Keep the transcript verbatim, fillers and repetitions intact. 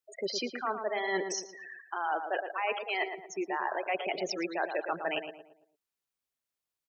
because she's confident, uh, but I can't do that. Like, I can't just reach out to a company.